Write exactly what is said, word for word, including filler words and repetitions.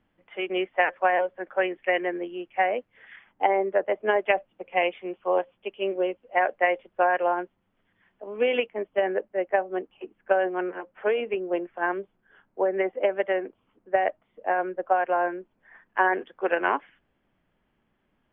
to New South Wales and Queensland and the U K, and uh, there's no justification for sticking with outdated guidelines. I'm really concerned that the government keeps going on approving wind farms when there's evidence that um, the guidelines aren't good enough.